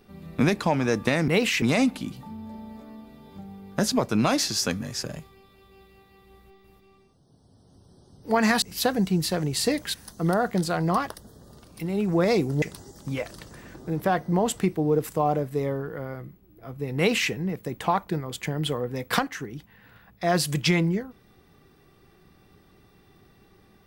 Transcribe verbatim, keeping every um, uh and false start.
And they call me that damn nation Yankee. That's about the nicest thing they say. One has seventeen seventy-six. Americans are not in any way yet. In fact, most people would have thought of their, uh, of their nation, if they talked in those terms, or of their country, as Virginia,